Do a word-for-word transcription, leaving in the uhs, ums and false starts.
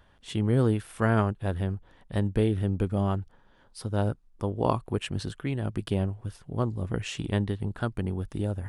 She merely frowned at him and bade him begone, so that the walk which Missus Greenow began with one lover she ended in company with the other.